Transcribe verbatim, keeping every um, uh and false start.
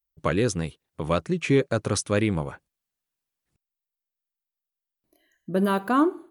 Полезный, в отличие от растворимого. Բնական